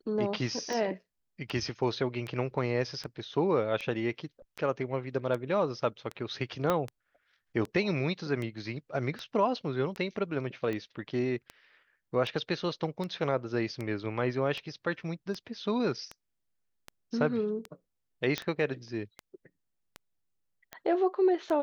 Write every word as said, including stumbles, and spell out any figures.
E que, Nossa, s- é. e que se fosse alguém que não conhece essa pessoa, acharia que, que ela tem uma vida maravilhosa, sabe? Só que eu sei que não. Eu tenho muitos amigos e amigos próximos, eu não tenho problema de falar isso, porque eu acho que as pessoas estão condicionadas a isso mesmo, mas eu acho que isso parte muito das pessoas, sabe? Uhum. É isso que eu quero dizer. Eu vou começar